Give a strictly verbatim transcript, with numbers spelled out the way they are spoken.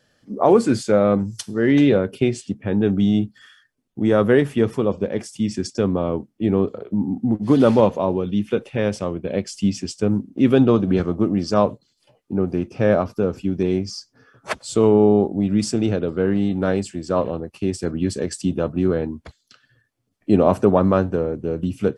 Ours is um, very uh, case dependent. We we are very fearful of the X T system. Uh, you know, a good number of our leaflet tears are with the X T system. Even though we have a good result, you know, they tear after a few days. So we recently had a very nice result on a case that we use X T W, and you know, after one month, the the leaflet